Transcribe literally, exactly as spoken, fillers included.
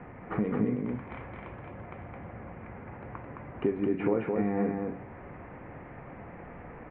Cleaning. Gives you a choice and